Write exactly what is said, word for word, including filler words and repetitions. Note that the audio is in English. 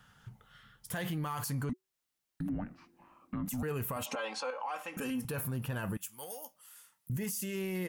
It's taking marks and good points. It's really frustrating. So I think that he definitely can average more. This year,